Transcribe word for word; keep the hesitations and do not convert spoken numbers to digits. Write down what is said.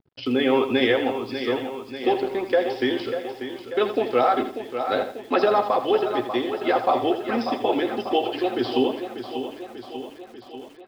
Isso nem, nem é uma posição contra quem quer que seja. Pelo contrário, né? Mas ela é a favor do P T e a favor principalmente do povo de João Pessoa.